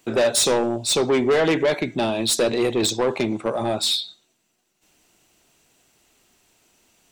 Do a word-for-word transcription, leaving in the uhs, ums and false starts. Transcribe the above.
that soul, so we rarely recognize that it is working for us.